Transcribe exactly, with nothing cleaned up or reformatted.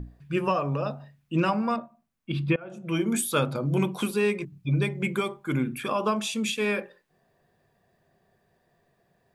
bir varlığa inanma ihtiyacı duymuş zaten. Bunu kuzeye gittiğinde bir gök gürültüyor. Adam şimşeğe